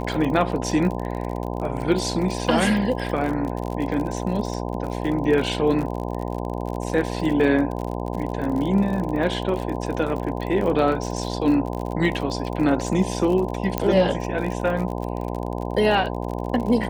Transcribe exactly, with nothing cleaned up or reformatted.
kann ich nachvollziehen. Aber würdest du nicht sagen, beim Veganismus, da fehlen dir schon sehr viele Vitamine, Nährstoffe et cetera pp. Oder ist es so ein Mythos? Ich bin da jetzt nicht so tief drin, ja. muss ich ehrlich sagen. Ja, ja.